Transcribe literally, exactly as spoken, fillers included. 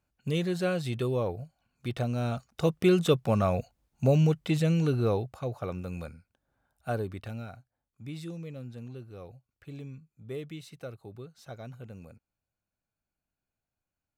नैरोजा जिद' आव, बिथाङा थोप्पील जोप्पनआव मम्मुट्टीजों लोगोआव फाव खालामदोंमोन आरो बिथाङा बिजू मेननजों लोगोआव फिल्म बेबी सिटारखौबो सागान होदोंमोन।